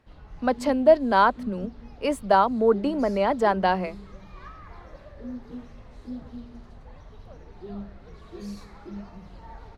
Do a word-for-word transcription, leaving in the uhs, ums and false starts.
ਮਛੰਦਰ ਨਾਥ ਨੂੰ ਇਸ ਦਾ ਮੋਢੀ ਮੰਨਿਆ ਜਾਂਦਾ ਹੈ।